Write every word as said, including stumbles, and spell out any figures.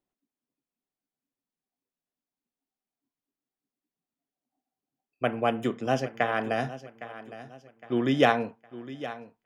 มันวันหยุดราชการนะรู้หรือยัง